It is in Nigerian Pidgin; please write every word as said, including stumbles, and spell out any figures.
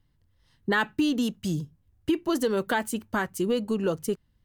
Na P D P, People's Democratic Party wey Goodluck take